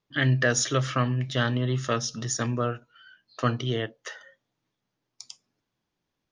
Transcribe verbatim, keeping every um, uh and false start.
and Tesla from January first to December twenty-eighth.